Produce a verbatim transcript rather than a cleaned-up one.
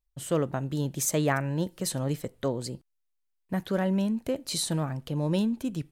solo bambini di sei anni che sono difettosi. Naturalmente ci sono anche momenti di